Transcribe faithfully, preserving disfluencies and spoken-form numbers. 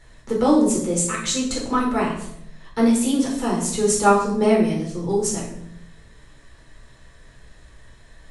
The boldness of this actually took my breath, and it seemed at first to have startled Mary a little also.